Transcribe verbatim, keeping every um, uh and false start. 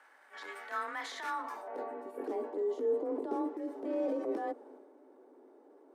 J'arrive dans ma chambre, distraite, je contemple le téléphone.